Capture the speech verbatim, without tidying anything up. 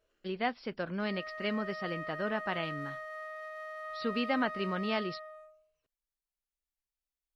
La realidad se tornó en extremo desalentadora para Emma. Su vida matrimonial y su